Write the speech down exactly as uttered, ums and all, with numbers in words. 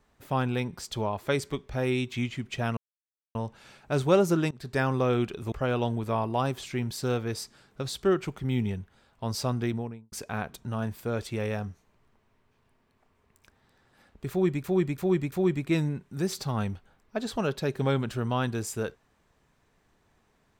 Find links to our Facebook page, YouTube channel, as well as a link to download the Pray Along with our live stream service of Spiritual Communion on Sunday mornings at nine thirty a m. Before we, before we, before we, before we begin this time, I just want to take a moment to remind us that